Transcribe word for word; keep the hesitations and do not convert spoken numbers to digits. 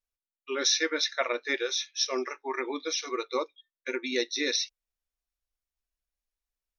Les seves carreteres són recorregudes sobretot per viatgers.